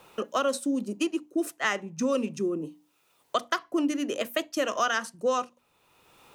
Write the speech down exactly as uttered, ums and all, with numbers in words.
orasuuji ɗiɗi kufɗaaɗi jooni jooni o takkundiri ɗi e feccere oras gooto.